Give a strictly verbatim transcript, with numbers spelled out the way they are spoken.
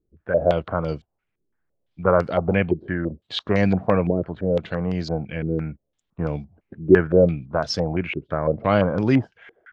that have kind of that I've, I've been able to stand in front of my platoon of trainees and, and then, you know, give them that same leadership style and try and at least